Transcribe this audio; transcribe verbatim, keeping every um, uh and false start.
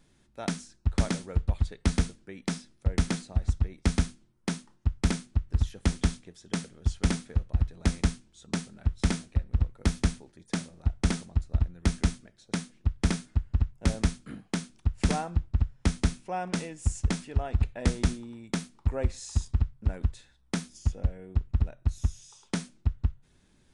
That's quite a robotic sort of beat, very precise beat. This shuffle just gives it a bit of a swing feel by delaying some of the notes. Again, we won't go into full detail of that. We'll come on to that in the regroove mixer section. Um, flam. Flam is, if you like, a grace note. So let's